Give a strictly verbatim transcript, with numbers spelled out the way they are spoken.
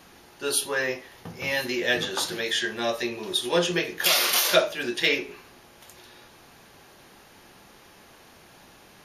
this way and the edges to make sure nothing moves. Once you make a cut, cut through the tape,